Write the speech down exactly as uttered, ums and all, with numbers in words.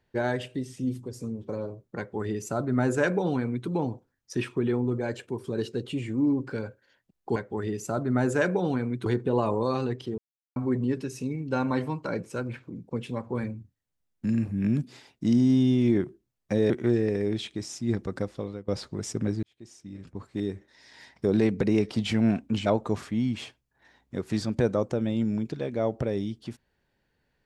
lugar específico, assim, para para correr, sabe? Mas é bom, é muito bom. Você escolher um lugar tipo Floresta da Tijuca, para correr, sabe? Mas é bom, é muito correr pela orla, que é bonito, assim, dá mais vontade, sabe? Tipo, continuar correndo. Uhum. E é, é, eu esqueci, rapaz, que eu ia falar um negócio com você, mas eu esqueci, porque eu lembrei aqui de um de algo que eu fiz. Eu fiz um pedal também muito legal para ir, que